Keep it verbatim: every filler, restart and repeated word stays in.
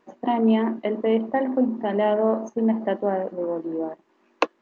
extraña, el pedestal fue instalado sin la estatua de Bolívar.